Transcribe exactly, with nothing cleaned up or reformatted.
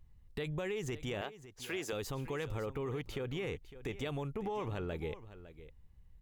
প্ৰত্যেকবাৰেই যেতিয়া শ্ৰী জয়শংকৰে ভাৰতৰ হৈ থিয় দিয়ে তেতিয়া মনটো বৰ ভাল লাগে।